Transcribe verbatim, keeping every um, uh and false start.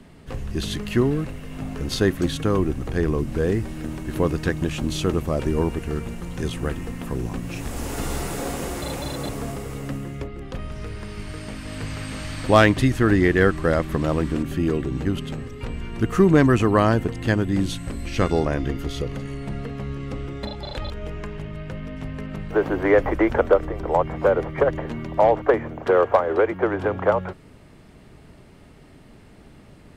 is secured and safely stowed in the payload bay before the technicians certify the orbiter is ready for launch. Flying T thirty-eight aircraft from Ellington Field in Houston, the crew members arrive at Kennedy's shuttle landing facility. This is the N T D conducting the launch status check. All stations verify ready to resume count.